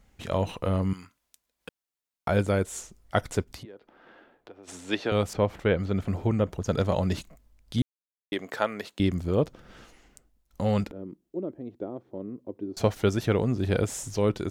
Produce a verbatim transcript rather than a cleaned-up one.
auch ähm, allseits akzeptiert, dass es sichere Software im Sinne von hundert Prozent einfach auch nicht geben kann, nicht geben wird. Und ähm, unabhängig davon, ob diese Software sicher oder unsicher ist, sollte es